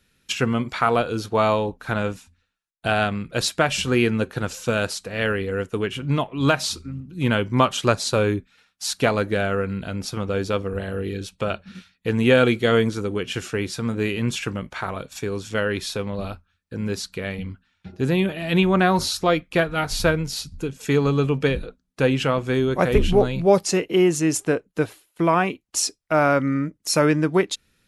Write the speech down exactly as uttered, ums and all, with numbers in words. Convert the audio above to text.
instrument palette as well, kind of um, especially in the kind of first area of The Witcher. Not less, you know, much less so Skellige and, and some of those other areas, but in the early goings of The Witcher three, some of the instrument palette feels very similar in this game. Did any, anyone else like get that sense, that feel a little bit deja vu occasionally? I think what, what it is is that the flight, um, so in The Witcher